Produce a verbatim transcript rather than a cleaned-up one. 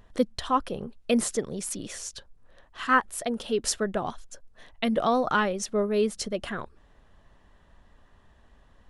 The talking instantly ceased. Hats and capes were doffed, and all eyes were raised to the Count.